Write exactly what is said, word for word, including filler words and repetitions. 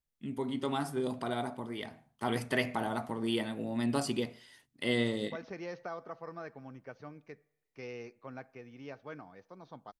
un poquito más de dos palabras por día, tal vez tres palabras por día en algún momento, así que ¿Y cuál eh, sería esta otra forma de comunicación que, que con la que dirías, bueno, esto no son palabras?